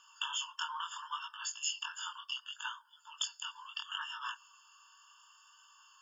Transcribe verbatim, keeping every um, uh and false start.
Resulta una forma de plasticitat fenotípica, un concepte evolutiu rellevant.